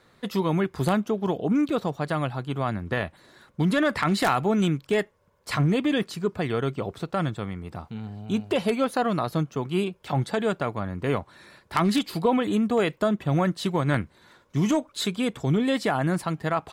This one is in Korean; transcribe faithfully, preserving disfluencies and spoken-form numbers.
주검을 부산 쪽으로 옮겨서 화장을 하기로 하는데 문제는 당시 아버님께 장례비를 지급할 여력이 없었다는 점입니다. 음. 이때 해결사로 나선 쪽이 경찰이었다고 하는데요. 당시 주검을 인도했던 병원 직원은 유족 측이 돈을 내지 않은 상태라